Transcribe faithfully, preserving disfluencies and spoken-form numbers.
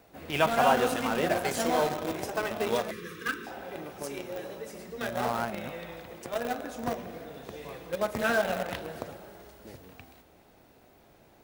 Y los caballos de madera. Eso, exactamente igual. Sí, si tú me acuerdas, no hay, ¿no? El que va adelante suma. Luego al final la